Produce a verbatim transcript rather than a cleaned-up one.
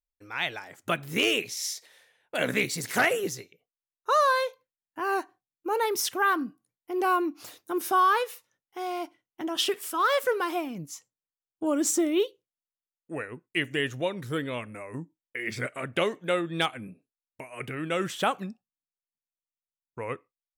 in my life, but this, well, this is crazy. Hi, uh, my name's Scrum, and um, I'm five, uh, and I shoot fire from my hands. Want to see? Well, if there's one thing I know, it's that I don't know nothing, but I do know something. Right,